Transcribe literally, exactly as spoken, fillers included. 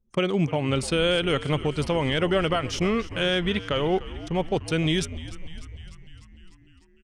For en omfavnelse Løken har fått i Stavanger, og Bjarne Berntsen eh, virker jo som har fått seg en ny